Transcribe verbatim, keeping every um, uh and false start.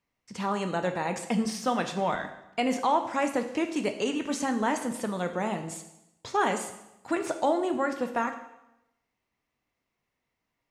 Italian leather bags, and so much more. And is all priced at fifty to eighty percent less than similar brands. Plus, Quince only works with fact